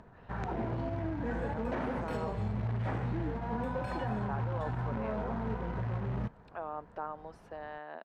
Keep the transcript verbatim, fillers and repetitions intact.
Radila u Forelu. Tamo se